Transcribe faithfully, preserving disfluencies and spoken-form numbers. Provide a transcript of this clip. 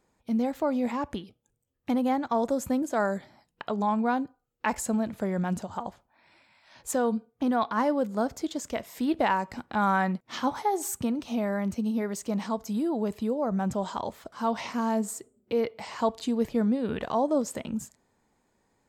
and therefore you're happy. And again, all those things are, a long run, excellent for your mental health. So, you know, I would love to just get feedback on how has skincare and taking care of your skin helped you with your mental health? How has it helped you with your mood? All those things.